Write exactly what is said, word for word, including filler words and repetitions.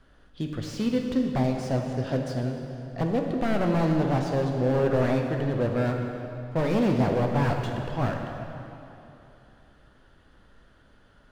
He proceeded to the banks of the Hudson, and looked about among the vessels moored or anchored in the river, for any that were about to depart.